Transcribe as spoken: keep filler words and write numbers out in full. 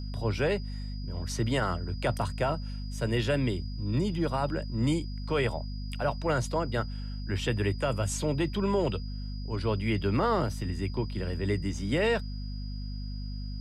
projet. Mais on le sait bien, le cas par cas, ça n'est jamais ni durable ni cohérent. Alors pour l'instant, eh bien, le chef de l'État va sonder tout le monde. Aujourd'hui et demain, c'est les Échos qui le révélaient dès hier.